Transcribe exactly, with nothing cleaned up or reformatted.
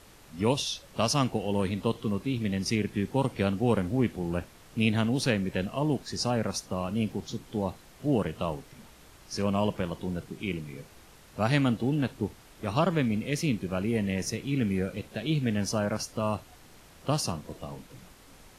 Jos tasanko-oloihin tottunut ihminen siirtyy korkean vuoren huipulle, niin hän useimmiten aluksi sairastaa niin kutsuttua vuoritautia. Se on alpeilla tunnettu ilmiö. Vähemmän tunnettu ja harvemmin esiintyvä lienee se ilmiö, että ihminen sairastaa tasankotautia.